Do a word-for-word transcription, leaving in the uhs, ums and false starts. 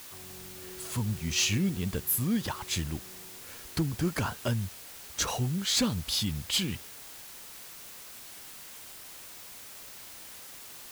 风雨十年的滋雅之路，懂得感恩，崇尚品质。